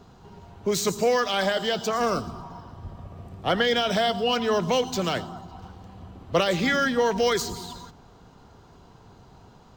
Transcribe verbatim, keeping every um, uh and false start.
whose support I have yet to earn. I may not have won your vote tonight, but I hear your voices.